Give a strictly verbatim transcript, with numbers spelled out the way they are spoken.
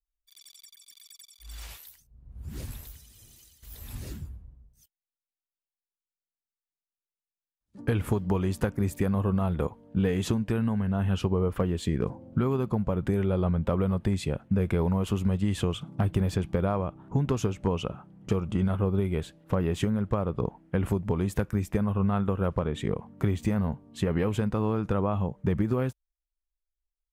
El futbolista Cristiano Ronaldo le hizo un tierno homenaje a su bebé fallecido, luego de compartir la lamentable noticia de que uno de sus mellizos, a quienes esperaba junto a su esposa, Georgina Rodríguez, falleció en el parto. El futbolista Cristiano Ronaldo reapareció. Cristiano se había ausentado del trabajo debido a esto.